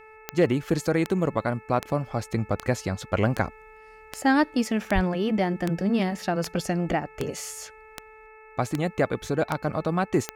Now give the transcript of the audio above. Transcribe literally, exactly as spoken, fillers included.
Jadi, Firstory itu merupakan platform hosting podcast yang super lengkap. Sangat user-friendly dan tentunya seratus persen gratis. Pastinya tiap episode akan otomatis